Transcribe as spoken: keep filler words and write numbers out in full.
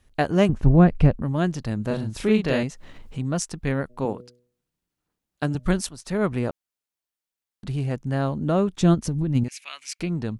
At length the White Cat reminded him that in three days he must appear at court, and the Prince was terribly upset that he had now no chance of winning his father's kingdom